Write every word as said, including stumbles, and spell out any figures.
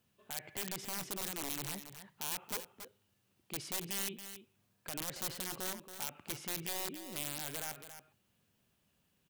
active listening से मेरा meaning है आप किसी भी कन्वर्सेशन को, आप किसी भी अगर आप